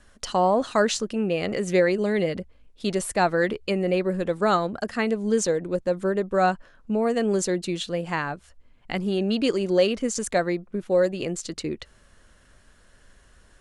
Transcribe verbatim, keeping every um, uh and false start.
Tall, harsh-looking man is very learned. He discovered, in the neighborhood of Rome, a kind of lizard with a vertebra more than lizards usually have, and he immediately laid his discovery before the Institute.